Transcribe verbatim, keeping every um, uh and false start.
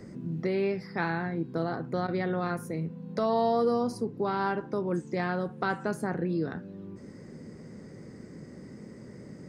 deja, y toda, todavía lo hace, todo su cuarto volteado patas arriba.